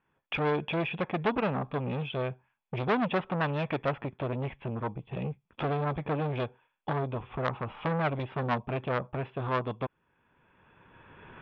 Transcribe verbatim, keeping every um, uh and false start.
Čo čo je ešte také dobré na tom je, že že veľmi často mám nejaké tasky, ktoré nechcem robiť, hej. Ktoré napríklad viem, že oj do frasa, sonar by som mal preťa presťahovať do toho